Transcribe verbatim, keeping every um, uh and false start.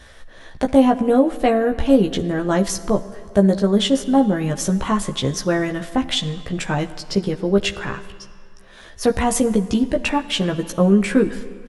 that they have no fairer page in their life's book than the delicious memory of some passages wherein affection contrived to give a witchcraft, surpassing the deep attraction of its own truth,